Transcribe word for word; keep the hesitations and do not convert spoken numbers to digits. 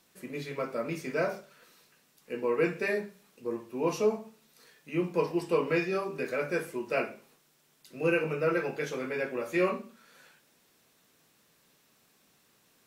finísima tonicidad, envolvente, voluptuoso y un posgusto medio de carácter frutal. Muy recomendable con queso de media curación.